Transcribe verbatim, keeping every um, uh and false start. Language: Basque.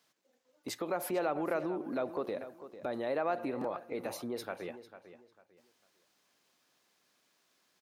Diskografia laburra du laukoteak, baina erabat irmoa eta sinesgarria.